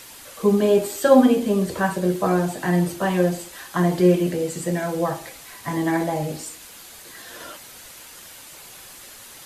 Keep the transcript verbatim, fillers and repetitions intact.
who made so many things possible for us and inspire us on a daily basis in our work and in our lives.